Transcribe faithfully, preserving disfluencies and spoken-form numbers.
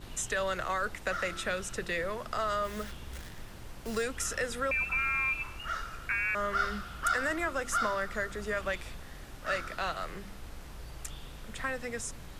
still an arc that they chose to do. Um, Luke's is really, um, and then you have like smaller characters. You have like, like, um, I'm trying to think of